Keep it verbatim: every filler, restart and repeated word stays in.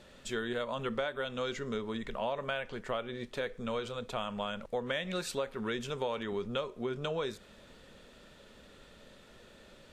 Here you have under background noise removal, you can automatically try to detect noise on the timeline or manually select a region of audio with, no, with noise.